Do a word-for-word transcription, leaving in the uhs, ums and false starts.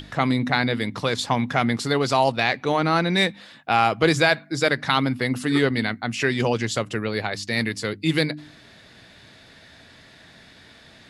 coming kind of and Cliff's homecoming. So there was all that going on in it. Uh, but is that is that a common thing for you? I mean, I'm, I'm sure you hold yourself to really high standards. So even